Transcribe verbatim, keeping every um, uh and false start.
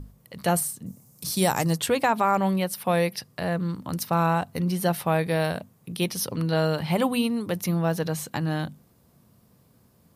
dass hier eine Triggerwarnung jetzt folgt. Ähm, und zwar in dieser Folge geht es um Halloween, beziehungsweise dass eine